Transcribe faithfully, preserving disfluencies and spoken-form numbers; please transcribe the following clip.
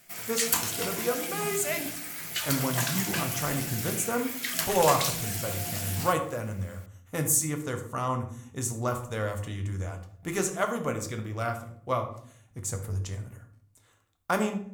This is going to be amazing. And when you are trying to convince them, pull off the confetti cannon right then and there and see if their frown is left there after you do that. Because everybody's going to be laughing. Well, except for the janitor. I mean,